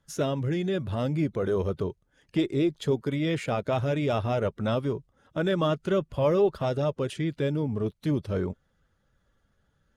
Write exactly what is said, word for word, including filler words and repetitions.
સાંભળીને ભાંગી પડ્યો હતો કે એક છોકરીએ શાકાહારી આહાર અપનાવ્યો અને માત્ર ફળો ખાધા પછી તેનું મૃત્યુ થયું.